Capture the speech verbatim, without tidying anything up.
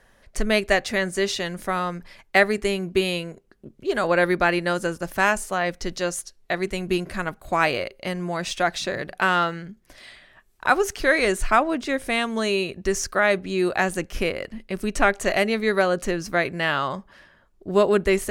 to make that transition from everything being, you know, what everybody knows as the fast life to just everything being kind of quiet and more structured. Um, I was curious, how would your family describe you as a kid? If we talk to any of your relatives right now, what would they say